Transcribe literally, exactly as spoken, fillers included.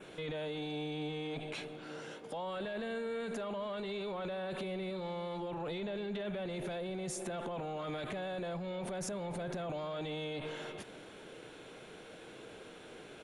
إليك قال لن تراني ولكن انظر إلى الجبل فإن استقر مكانه فسوف تراني